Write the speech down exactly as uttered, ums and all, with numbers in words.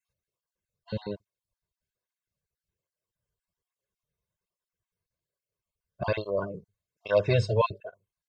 إمم. أيوه، أيوه. بيبقى في إصابات يعني.